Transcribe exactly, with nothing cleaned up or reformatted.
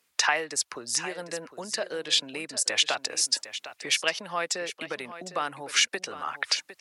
Teil des pulsierenden, unterirdischen Lebens der Stadt ist. Wir sprechen heute über den U-Bahnhof Spittelmarkt.